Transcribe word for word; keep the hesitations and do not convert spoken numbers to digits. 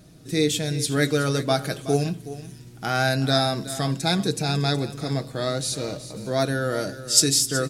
Patients regularly back at home, and um, from time to time I would come across a, a brother or a sister